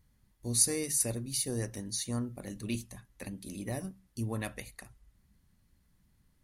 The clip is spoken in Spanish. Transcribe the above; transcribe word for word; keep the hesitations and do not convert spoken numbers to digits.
Posee servicio de atención para el turista, tranquilidad y buena pesca.